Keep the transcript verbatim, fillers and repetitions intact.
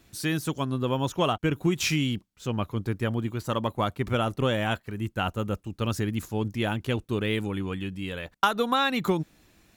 senso quando andavamo a scuola, per cui ci insomma accontentiamo di questa roba qua, che peraltro è accreditata da tutta una serie di fonti anche autorevoli, voglio dire. A domani con